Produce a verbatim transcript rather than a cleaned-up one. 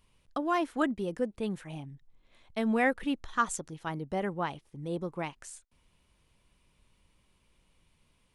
A wife would be a good thing for him, and where could he possibly find a better wife than Mabel Grex?